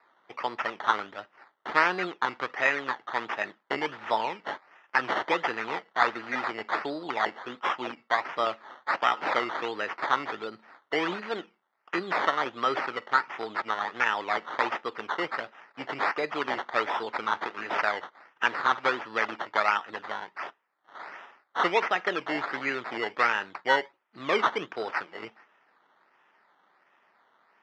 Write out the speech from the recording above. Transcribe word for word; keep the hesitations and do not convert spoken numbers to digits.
a content calendar. Planning and preparing that content in advance and scheduling it, either using a tool like Hootsuite, Buffer, Sprout Social, there's tons of them, or even inside most of the platforms now, now, like Facebook and Twitter, you can schedule these posts automatically yourself and have those ready to go out in advance. So what's that going to do for you and for your brand? Well, most importantly,